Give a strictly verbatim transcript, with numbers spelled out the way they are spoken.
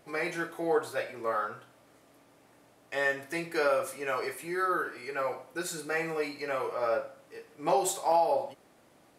major chords that you learned, and think of, you know, if you're, you know, this is mainly, you know, uh, most all